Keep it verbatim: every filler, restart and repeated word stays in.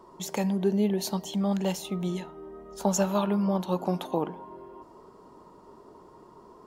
jusqu'à nous donner le sentiment de la subir, sans avoir le moindre contrôle.